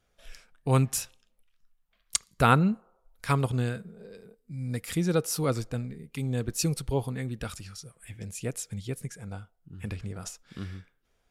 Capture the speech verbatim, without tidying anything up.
Und dann kam noch eine, eine Krise dazu, also dann ging eine Beziehung zu Bruch und irgendwie dachte ich so, ey, wenn es jetzt, wenn ich jetzt nichts ändere, mhm. ändere ich nie was. Mhm.